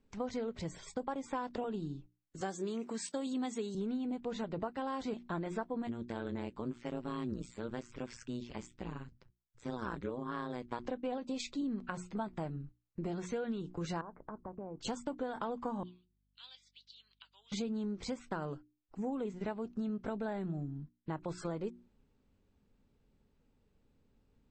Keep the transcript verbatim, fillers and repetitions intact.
Tvořil přes sto padesát rolí. Za zmínku stojí mezi jinými pořad Bakaláři a nezapomenutelné konferování silvestrovských estrád. Celá dlouhá léta trpěl těžkým astmatem. Byl silný kuřák a také často pil alkohol. Ale s pitím a kouřením přestal kvůli zdravotním problémům. Naposledy